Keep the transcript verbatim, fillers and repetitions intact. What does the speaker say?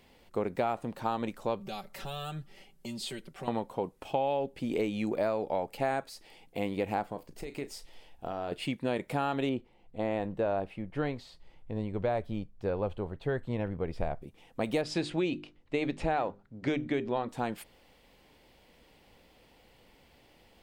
Go to gotham comedy club dot com, insert the promo code Paul, P A U L, all caps, and you get half off the tickets. Uh, cheap night of comedy and uh, a few drinks, and then you go back, eat uh, leftover turkey, and everybody's happy. My guest this week, Dave Attell, good, good, long time.